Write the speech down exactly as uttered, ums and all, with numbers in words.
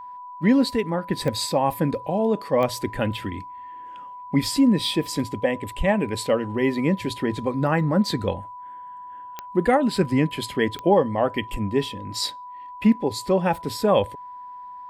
Real estate markets have softened all across the country. We've seen this shift since the Bank of Canada started raising interest rates about nine months ago. Regardless of the interest rates or market conditions, people still have to sell.